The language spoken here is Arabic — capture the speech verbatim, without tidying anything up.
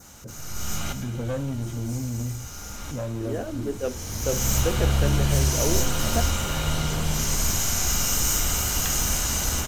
بتغني بتلوميني ليه؟ يعني لو يا عم طب طب ده كان فن حاجة أول